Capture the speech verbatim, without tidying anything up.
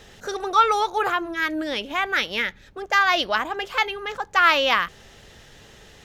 คือมึงก็รู้ว่ากูทำงานเหนื่อยแค่ไหนอ่ะมึงจะอะไรอีกวะถ้าไม่แค่นี้กูไม่เข้าใจอ่ะ